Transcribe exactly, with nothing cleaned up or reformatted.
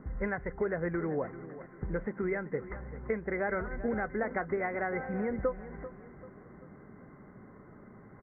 En las escuelas del Uruguay, los estudiantes entregaron una placa de agradecimiento